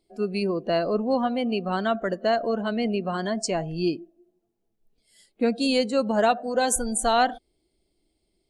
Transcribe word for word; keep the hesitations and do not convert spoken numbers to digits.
तो भी होता है और वो हमें निभाना पड़ता है और हमें निभाना चाहिए, क्योंकि ये जो भरा पूरा संसार